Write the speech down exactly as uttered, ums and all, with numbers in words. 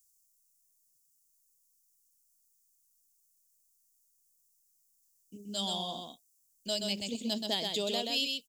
No, no, en Netflix no está. Yo la vi